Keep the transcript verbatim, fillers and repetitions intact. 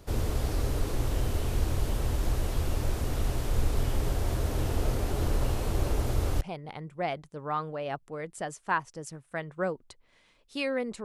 Pen and read the wrong way upwards as fast as her friend wrote. Here in